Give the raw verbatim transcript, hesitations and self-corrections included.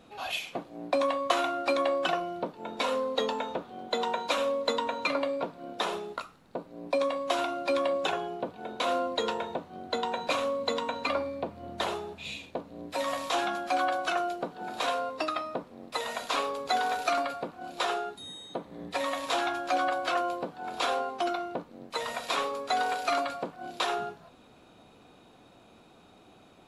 Hush.